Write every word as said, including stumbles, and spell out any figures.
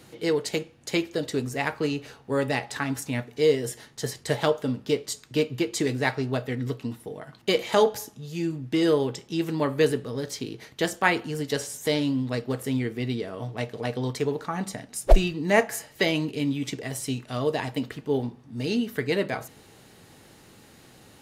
It will take take them to exactly where that timestamp is to, to help them get, get, get to exactly what they're looking for. It helps you build even more visibility just by easily just saying like what's in your video, like, like a little table of contents. The next thing in YouTube S E O that I think people may forget about